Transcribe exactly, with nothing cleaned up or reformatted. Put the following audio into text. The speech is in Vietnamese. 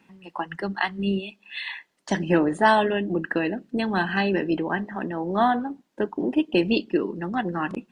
cái quán cơm Annie ấy. Chẳng hiểu sao luôn, buồn cười lắm. Nhưng mà hay bởi vì đồ ăn họ nấu ngon lắm. Tôi cũng thích cái vị kiểu nó ngọt ngọt ấy.